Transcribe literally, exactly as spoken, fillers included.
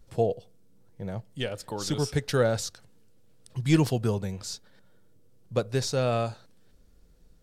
full, you know? Yeah, it's gorgeous. Super picturesque, beautiful buildings. But this, uh,